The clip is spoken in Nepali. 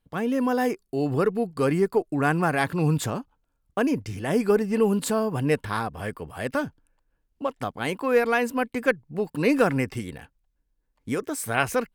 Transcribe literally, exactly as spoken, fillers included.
तपाईँले मलाई ओभरबुक गरिएको उडानमा राख्नुहुन्छ अनि ढिलाइ गरिदिनुहुन्छ भन्ने थाहा भएको भए त म तपाईँको एयरलाइन्समा टिकट बुक नै गर्ने थिइनँ। यो त सरासर